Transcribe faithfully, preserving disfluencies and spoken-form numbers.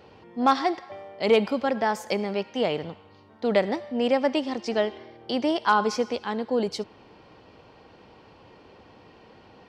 മഹന്ത് രഘുബർ ദാസ് എന്ന വ്യക്തിയായിരുന്നു. തുടർന്ന് നിരവധി ഹർജികൾ ഇതേ ആവശ്യത്തെ അനുകൂലിച്ചു